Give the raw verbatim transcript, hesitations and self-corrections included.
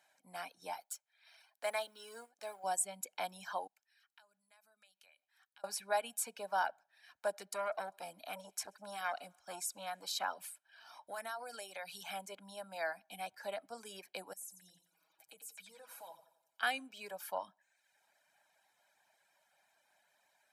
Not yet. Then I knew there wasn't any hope. I would never make it. I was ready to give up, but the door opened and he took me out and placed me on the shelf. One hour later, he handed me a mirror and I couldn't believe it was me. It's beautiful. I'm beautiful.